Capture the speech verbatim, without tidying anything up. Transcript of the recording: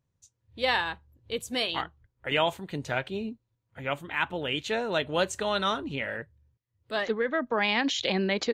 Yeah, it's Maine. Are, are y'all from Kentucky? Are y'all from Appalachia? Like, what's going on here? But the river branched, and they took